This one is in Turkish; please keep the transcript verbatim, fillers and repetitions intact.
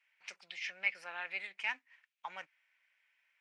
Mantıklı düşünmek zarar verirken ama